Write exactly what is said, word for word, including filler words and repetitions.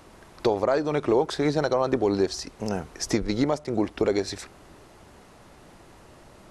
το βράδυ των εκλογών ξεκίνησαν να κάνουν αντιπολίτευση. Ναι. Στη δική μας την κουλτούρα και